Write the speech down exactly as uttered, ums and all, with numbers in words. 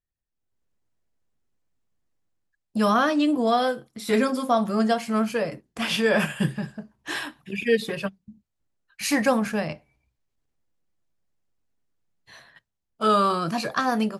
有啊，英国学生租房不用交市政税，但是不是学生市政税，嗯，它是按那个